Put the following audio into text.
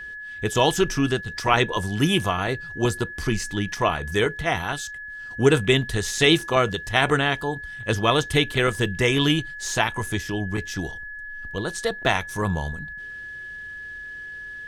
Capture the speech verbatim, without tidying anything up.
It's also true that the tribe of Levi was the priestly tribe. Their task would have been to safeguard the tabernacle as well as take care of the daily sacrificial ritual. Well, let's step back for a moment.